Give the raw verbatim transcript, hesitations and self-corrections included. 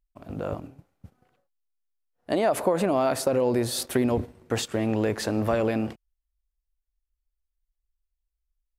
And um, and yeah, of course, you know, I started all these three note per string licks and violin.